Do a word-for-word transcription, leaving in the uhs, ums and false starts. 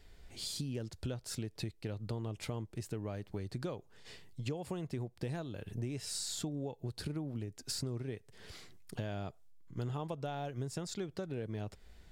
helt plötsligt tycker att Donald Trump is the right way to go. Jag får inte ihop det heller. Det är så otroligt snurrigt. Eh, men han var där, men sen slutade det med att